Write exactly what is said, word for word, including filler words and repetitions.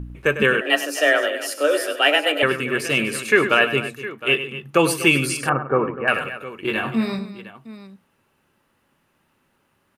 that they're necessarily exclusive. Like, I think everything you're saying is true, but I think it, it, those themes kind of go together, you know? Mm. You know? Mm.